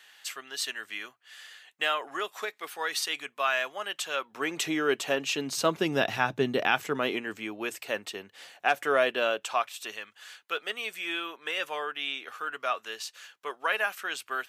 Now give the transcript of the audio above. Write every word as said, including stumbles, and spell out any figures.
from this interview. Now, real quick before I say goodbye, I wanted to bring to your attention something that happened after my interview with Kenton, after I'd uh, talked to him. But many of you may have already heard about this, but right after his birth,